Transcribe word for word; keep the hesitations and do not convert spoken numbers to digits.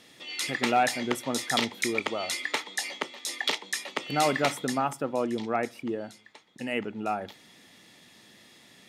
Check in live, and this one is coming through as well. You can now adjust the master volume right here, enabled in live.